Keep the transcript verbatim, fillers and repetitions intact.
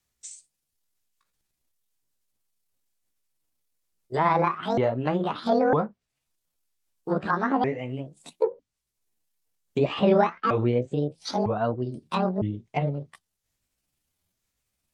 لا لا، هي مانجا حلوة وطعمها ده هي حلوة أوي يا سيدي، حلوة أوي أوي أوي.